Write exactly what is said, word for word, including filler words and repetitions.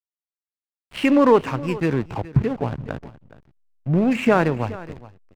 힘으로 자기 죄를 덮으려고 한다. 무시하려고 한다.